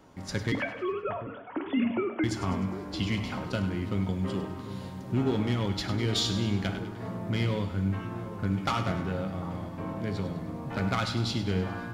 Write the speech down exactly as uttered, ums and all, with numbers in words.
才可以非常极具挑战的一份工作。如果没有强烈的使命感，没有很很大胆的啊、呃、那种胆大心细的